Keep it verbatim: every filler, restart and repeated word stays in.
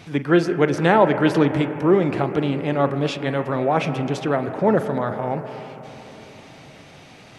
The Grizz- what is now the Grizzly Peak Brewing Company in Ann Arbor, Michigan, over in Washington, just around the corner from our home,